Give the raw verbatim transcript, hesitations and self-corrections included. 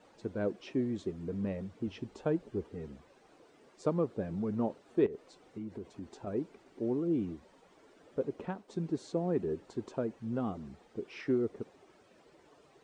about choosing the men he should take with him. Some of them were not fit either to take or leave, but the captain decided to take none but sure